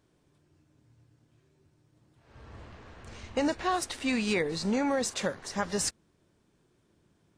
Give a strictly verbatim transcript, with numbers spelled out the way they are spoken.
In the past few years, numerous Turks have discovered